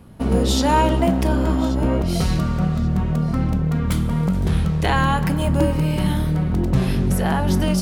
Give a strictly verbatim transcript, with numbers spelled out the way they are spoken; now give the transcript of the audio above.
Жаль литось, так ніби він завжди